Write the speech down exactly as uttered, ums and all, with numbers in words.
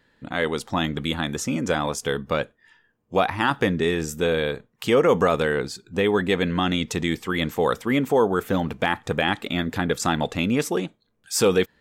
I was playing the behind the scenes Alistair, but what happened is the Chiodo brothers, they were given money to do three and four. Three and four were filmed back to back and kind of simultaneously. So they